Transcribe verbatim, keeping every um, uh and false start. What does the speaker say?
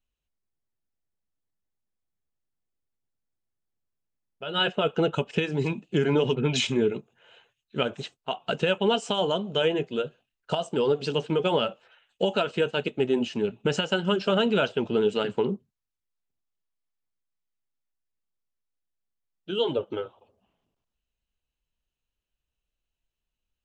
Ben Alfa hakkında kapitalizmin ürünü olduğunu düşünüyorum. Bak, a- telefonlar sağlam, dayanıklı, kasmıyor. Ona bir şey lafım yok ama o kadar fiyat hak etmediğini düşünüyorum. Mesela sen ha- şu an hangi versiyon kullanıyorsun iPhone'un? yüz on dört mü?